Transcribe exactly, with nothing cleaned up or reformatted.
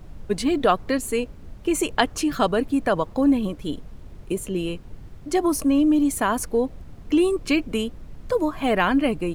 मुझे डॉक्टर से किसी अच्छी खबर की तवक्को नहीं थी, इसलिए जब उसने मेरी सास को क्लीन चिट दी तो वो हैरान रह गई।